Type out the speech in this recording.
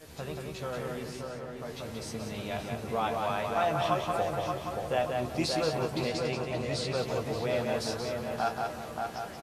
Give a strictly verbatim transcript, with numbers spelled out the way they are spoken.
I think Victoria is approaching this in the, uh, the right way. I am hopeful that with this level of testing and this level of awareness, uh,